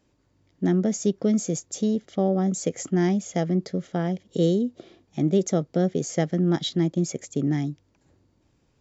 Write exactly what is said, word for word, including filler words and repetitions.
Number Sequence is T four one six nine seven two five A and date of birth is seven March nineteen sixty nine